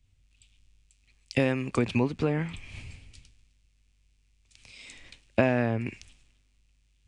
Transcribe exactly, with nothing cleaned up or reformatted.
Um, going to multiplayer. Um,